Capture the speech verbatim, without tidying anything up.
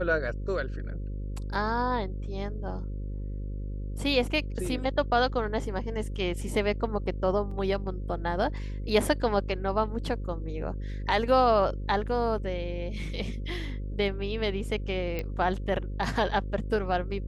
lo hagas tú al final. Ah, entiendo. Sí, es que sí. sí me he topado con unas imágenes que sí se ve como que todo muy amontonado y eso como que no va mucho conmigo. Algo, algo de, de mí me dice que va a, alter, a, a perturbar mi